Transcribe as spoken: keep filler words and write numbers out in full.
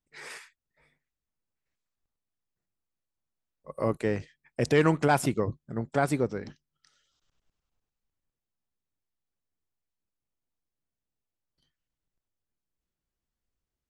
Ok. Estoy en un clásico. En un clásico estoy.